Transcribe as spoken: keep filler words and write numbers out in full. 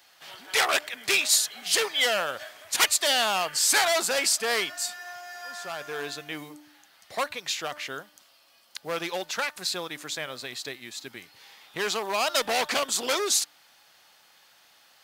Derek Deese Junior Touchdown, San Jose State. Inside there is a new parking structure where the old track facility for San Jose State used to be. Here's a run, the ball comes loose.